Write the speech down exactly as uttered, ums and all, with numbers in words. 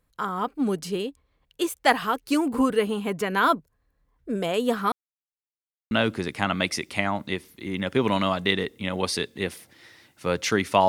आप मुझे इस तरह क्यों घूर रहे हैं जनाब? मैं यहाँ No, because it kind of makes it count. If you know people don't know I did it, you know, what's it if if a tree falls